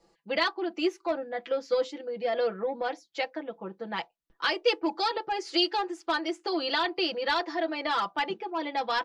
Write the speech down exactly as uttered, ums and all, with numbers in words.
విడాకులు తీసుకోనున్నట్లు సోషల్ మీడియాలో రూమర్స్ చక్కర్లు కొడుతున్నాయి. అయితే పుకార్లపై శ్రీకాంత్ స్పందిస్తూ ఇలాంటి నిరాధారమైన పనికిమాలిన